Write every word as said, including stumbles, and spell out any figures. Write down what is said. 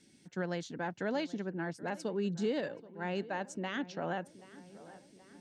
after relationship after relationship with narcissists. That's what we do, right? That's natural. That's